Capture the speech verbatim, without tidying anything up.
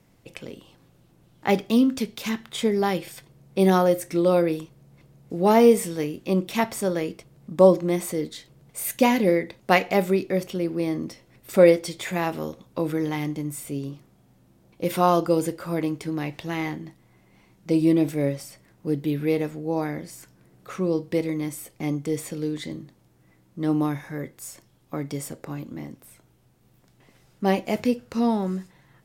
Italy. I'd aim to capture life in all its glory, wisely encapsulate bold message, scattered by every earthly wind, for it to travel over land and sea. If all goes according to my plan, the universe would be rid of wars, cruel bitterness and disillusion, no more hurts or disappointments. My epic poem